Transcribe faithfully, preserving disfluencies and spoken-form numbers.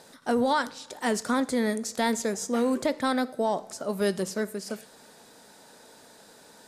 I watched as continents danced their slow tectonic walks over the surface of